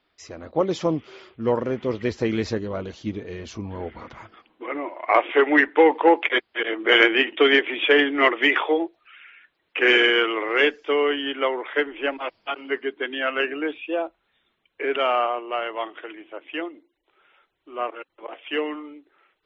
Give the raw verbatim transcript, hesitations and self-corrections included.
¿Cuáles son los retos de esta Iglesia que va a elegir eh, su nuevo Papa? Bueno, hace muy poco que Benedicto dieciséis nos dijo que el reto y la urgencia más grande que tenía la Iglesia era la evangelización, la renovación